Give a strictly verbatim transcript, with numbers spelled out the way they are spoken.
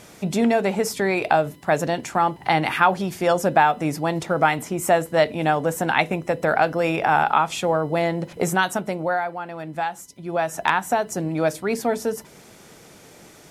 You do know the history of President Trump and how he feels about these wind turbines. He says that, you know, listen, I think that they're ugly. Uh, offshore wind is not something where I want to invest U S assets and U S resources.